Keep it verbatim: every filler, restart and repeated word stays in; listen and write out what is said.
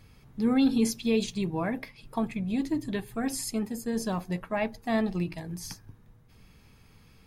During his PhD work, he contributed to the first synthesis of the cryptand ligands.